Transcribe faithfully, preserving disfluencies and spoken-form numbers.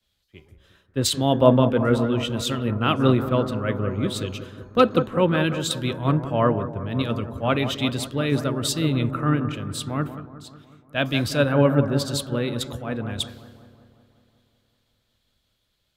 This small bump up in resolution is certainly not really felt in regular usage, but the Pro manages to be on par with the many other Quad H D displays that we're seeing in current-gen smartphones. That being said, however, this display is quite a nice one.